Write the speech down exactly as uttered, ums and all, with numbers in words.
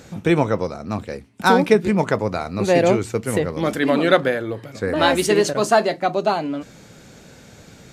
Primo Capodanno, ok. Ah, anche il primo Capodanno, vero? Sì, giusto, il primo sì. Capodanno. Il matrimonio era bello, però. Sì. Beh, ma vi siete sposati a Capodanno?